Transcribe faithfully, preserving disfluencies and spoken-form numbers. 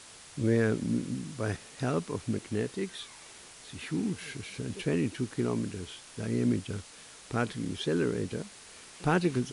where by help of magnetics, it's a huge, twenty-two kilometers diameter particle accelerator, particles